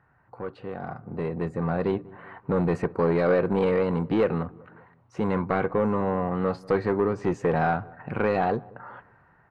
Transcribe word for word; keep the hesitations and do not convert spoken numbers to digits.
coche a, de, desde Madrid, donde se podía ver nieve en invierno. Sin embargo, no, no estoy seguro si será real,